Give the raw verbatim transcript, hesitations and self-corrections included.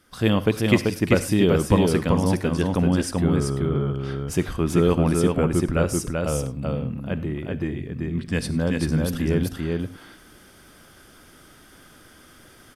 Après, en fait, qu'est-ce qui s'est passé pendant ces quinze ans, c'est-à-dire comment est-ce que ces creuseurs ont laissé place à des multinationales, des industriels